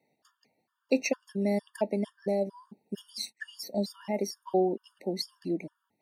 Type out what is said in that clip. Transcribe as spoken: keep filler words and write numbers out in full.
It recommends cabinet level ministries also had its own post building.